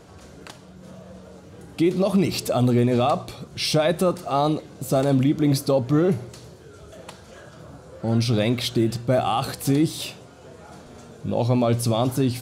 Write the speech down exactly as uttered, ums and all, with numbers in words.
Geht noch nicht an René Rapp, scheitert an seinem Lieblingsdoppel. Und Schrenk steht bei achtzig. Noch einmal zwanzig.